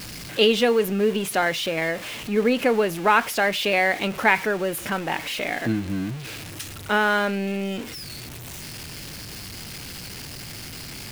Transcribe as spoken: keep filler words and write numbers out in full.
Asia was movie star share, Eureka was rock star share, and Cracker was comeback share. Mm-hmm. Um,